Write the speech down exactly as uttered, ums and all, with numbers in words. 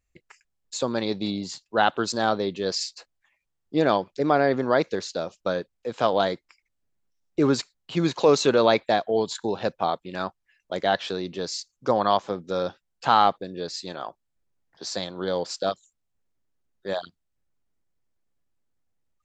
so many of these rappers now, they just, you know, they might not even write their stuff, but it felt like it was, he was closer to like that old school hip hop, you know, like actually just going off of the top and just, you know, just saying real stuff. Yeah.